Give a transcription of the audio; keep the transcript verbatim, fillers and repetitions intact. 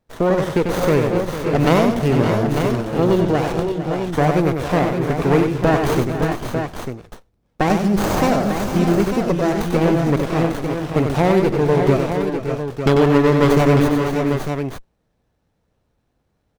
four six three. A man came out, all in black, driving a truck with a great box in it. By himself, he lifted the box down from the truck and carried it below deck. No one remembers having